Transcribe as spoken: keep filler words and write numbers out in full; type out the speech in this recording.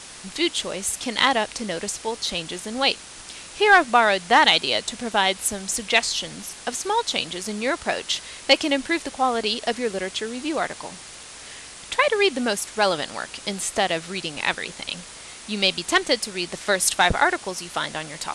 Food choice can add up to noticeable changes in weight. Here I've borrowed that idea to provide some suggestions of small changes in your approach that can improve the quality of your literature review article. Try to read the most relevant work instead of reading everything. You may be tempted to read the first five articles you find on your topic.